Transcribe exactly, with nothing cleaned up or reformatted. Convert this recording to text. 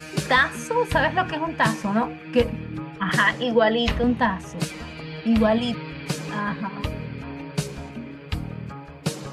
Tazo, ¿sabes lo que es un tazo, no? Que, ajá, igualito un tazo. Igualito. Ajá.